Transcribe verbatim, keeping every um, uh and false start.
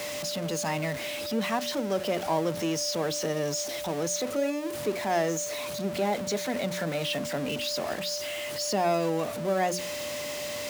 Costume designer, you have to look at all of these sources holistically because you get different information from each source. So whereas